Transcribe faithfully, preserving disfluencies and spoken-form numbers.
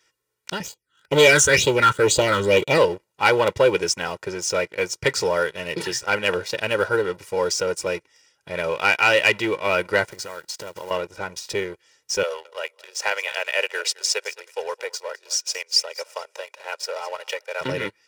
Nice. I mean, that's actually when I first saw it, I was like, oh, I want to play with this now because it's like it's pixel art and it just I've never I never heard of it before, so it's like I know I I, I do uh, graphics art stuff a lot of the times too. So like just having an editor specifically for pixel art just seems like a fun thing to have. So I want to check that out mm-hmm. later.